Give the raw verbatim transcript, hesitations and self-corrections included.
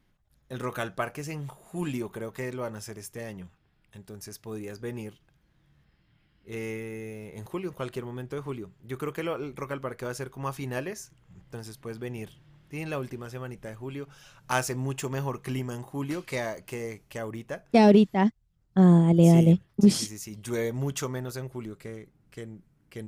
El Rock al Parque es en julio, creo que lo van a hacer este año. Entonces podrías venir eh, en julio, en cualquier momento de julio. Yo creo que lo, el Rock al Parque va a ser como a finales, entonces puedes venir en la última semanita de julio. Hace mucho mejor clima en julio que, a, que, que ahorita. Que ahorita. Ah, dale, sí, dale. Sí, sí, sí, sí. Llueve mucho menos en julio que, que, que